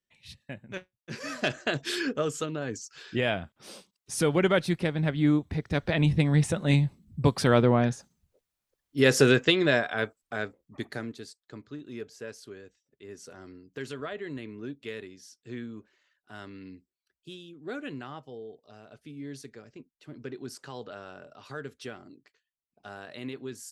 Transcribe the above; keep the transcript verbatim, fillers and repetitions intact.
That was so nice. Yeah. So what about you, Kevin? Have you picked up anything recently, books or otherwise? Yeah. So the thing that I've I've become just completely obsessed with is um, there's a writer named Luke Geddes who um, he wrote a novel uh, a few years ago, I think, but it was called uh, A Heart of Junk. Uh, and it was